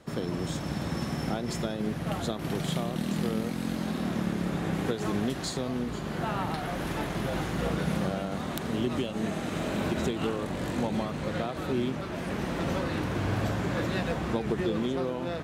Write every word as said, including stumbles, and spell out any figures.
things. Einstein, for example, Sartre, President Nixon, uh, Libyan dictator Muammar Gaddafi, Robert De Niro.